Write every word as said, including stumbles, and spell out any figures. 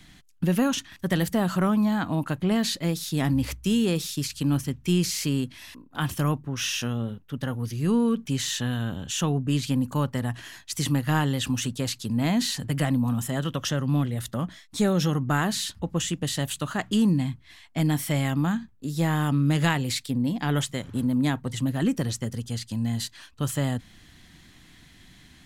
Βεβαίως, τα τελευταία χρόνια ο Κακλέας έχει ανοιχτεί, έχει σκηνοθετήσει ανθρώπους του τραγουδιού, της showbiz γενικότερα στις μεγάλες μουσικές σκηνές. Δεν κάνει μόνο θέατρο, το ξέρουμε όλοι αυτό. Και ο Ζορμπάς, όπως είπες εύστοχα, είναι ένα θέαμα για μεγάλη σκηνή. Άλλωστε είναι μια από τις μεγαλύτερες θεατρικές σκηνές το θέατρο.